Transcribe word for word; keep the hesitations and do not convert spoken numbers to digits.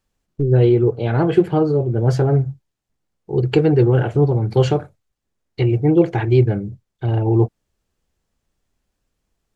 زي لو يعني انا بشوف هازارد مثلا وكيفن دي بروين ألفين وتمنتاشر، الاثنين دول تحديدا. آه